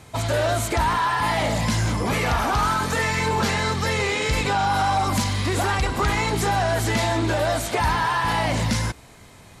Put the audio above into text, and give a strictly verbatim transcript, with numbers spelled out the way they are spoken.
The sky, we are hunting with the eagles. It's like a princess in the sky.